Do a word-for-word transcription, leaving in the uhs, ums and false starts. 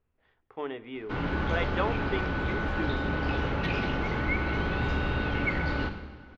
point of view, but I don't think YouTube